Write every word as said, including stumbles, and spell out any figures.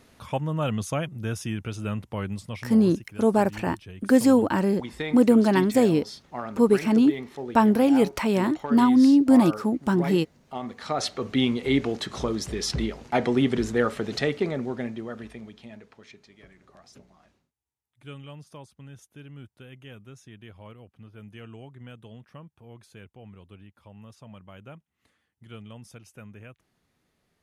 kan nærme seg, det sier president Bidens nasjonale रबारफ्रा गोजौ आरो मोदोम गोनां जायो, बबेखानि बांद्राय लिरथाया नावनि बोनायखौ बांहोयो. On the cusp of being able to close this deal. I believe it is there for the taking, and we're going to do everything we can to push it to get it across the line. Grønlands statsminister Mute Egede sier de har åpnet en dialog med Donald Trump og ser på områder de kan samarbeide. Grønlands selvstendighet